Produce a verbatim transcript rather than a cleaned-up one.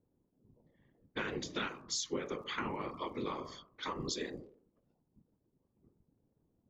And that's where the power of love comes in.